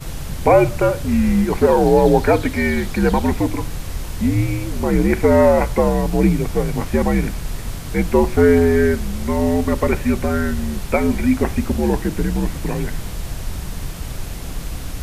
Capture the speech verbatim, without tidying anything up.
palta y, o sea, o aguacate que, que llamamos nosotros, y mayonesa hasta morir, o sea, demasiada mayonesa. Entonces no me ha parecido tan, tan rico así como los que tenemos nosotros allá.